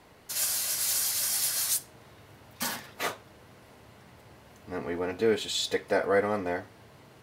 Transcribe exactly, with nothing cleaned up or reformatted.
And then what we want to do is just stick that right on there.